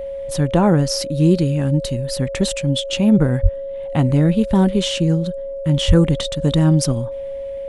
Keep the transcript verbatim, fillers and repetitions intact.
Sir Darras yede unto Sir Tristram's chamber, and there he found his shield, and showed it to the damsel.